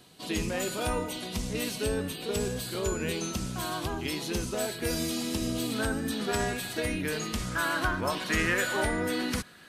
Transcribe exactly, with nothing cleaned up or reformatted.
Tien mijn vrouw is de bekoning. Jezus, daar kunnen wij tegen, want die heeft ons